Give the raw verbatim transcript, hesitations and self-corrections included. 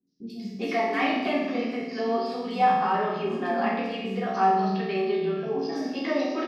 ఇక night time ప్లేసెస్‌లో సూర్య, ఆరోహి ఉన్నారు. అంటే వీరిద్దరూ ఆల్‌మోస్ట్ డేంజర్ జోన్‌లో ఉన్నారు. ఇక ఇప్పుడు